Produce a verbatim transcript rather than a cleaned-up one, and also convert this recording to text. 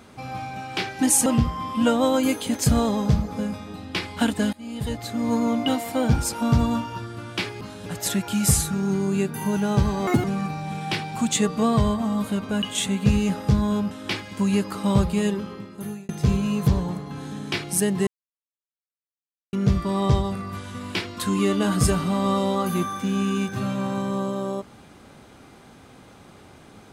مثل لای کتابه هر دقیقه تو نفس ها، عطر گیسوی گلابه کوچه باغ بچگی هام، بوی کاگل روی دیوار، زنده این بار توی لحظه های دیدار.